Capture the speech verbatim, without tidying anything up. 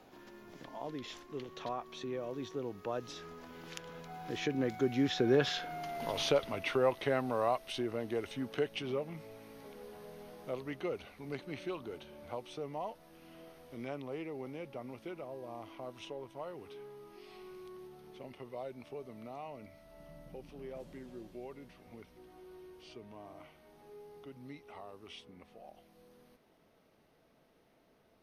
You know, all these little tops here, all these little buds. They should make good use of this. I'll set my trail camera up, see if I can get a few pictures of them. That'll be good. It'll make me feel good. It helps them out. And then later, when they're done with it, I'll uh, harvest all the firewood. So I'm providing for them now, and hopefully I'll be rewarded with some uh, good meat harvest in the fall.